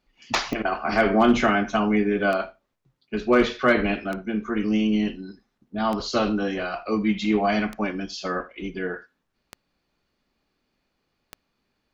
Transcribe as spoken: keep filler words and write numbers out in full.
you know, I had one try and tell me that uh, his wife's pregnant, and I've been pretty lenient, and now all of a sudden the uh, O B G Y N appointments are either